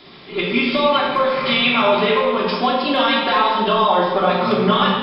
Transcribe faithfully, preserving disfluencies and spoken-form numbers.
If you saw that first game, I was able to win twenty-nine thousand dollars, but I could not